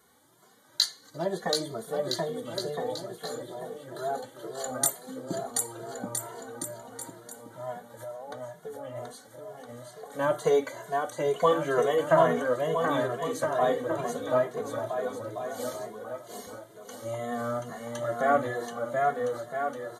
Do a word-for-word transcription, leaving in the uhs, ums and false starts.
And I just kind of use my fingers. I just kind of use my fingers. I just kind of use my fingers. Wrap, wrap, wrap, wrap. Alright, alright, the rings. Now take, now take plunger of any kind, plunger of any kind, a piece of pipe, a piece of pipe, a piece of pipe, and what I found is, what I found is, what I found is.